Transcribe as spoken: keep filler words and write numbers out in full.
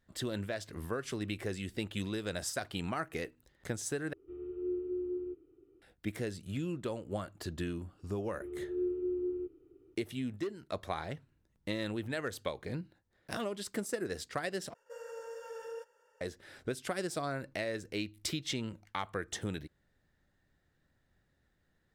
to invest virtually because you think you live in a sucky market, consider that because you don't want to do the work. If you didn't apply and we've never spoken, I don't know, just consider this. Try this. Let's try this on as a teaching opportunity.